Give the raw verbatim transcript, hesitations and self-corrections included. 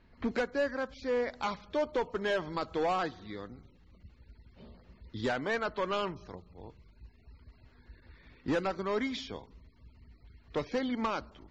που κατέγραψε αυτό το πνεύμα το Άγιον για μένα τον άνθρωπο, για να γνωρίσω το θέλημά του,